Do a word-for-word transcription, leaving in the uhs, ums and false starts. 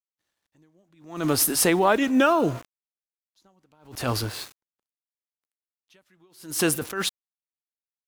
And there won't be one of us that say, well, I didn't know. It's not what the Bible tells us. Jeffrey Wilson says the first